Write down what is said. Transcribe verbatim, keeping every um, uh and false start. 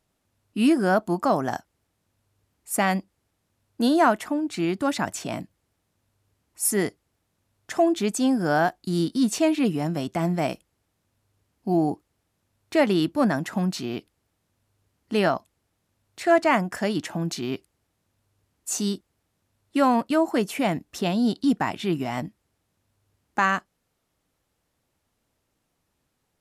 余额不够了。三、您要充值多少钱？四、充值金额以一千日元为单位。五、这里不能充值。六、车站可以充值。七、用优惠券便宜一百日元。八、